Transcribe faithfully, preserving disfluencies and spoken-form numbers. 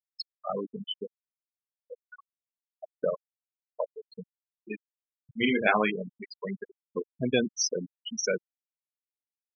I was interested. So, meeting with Allie and explained the codependence, and she said,